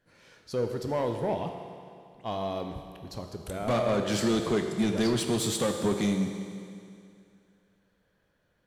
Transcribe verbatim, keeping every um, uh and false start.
So for tomorrow's Raw, um, we talked about... But, uh, just really quick, yeah, they were supposed to start booking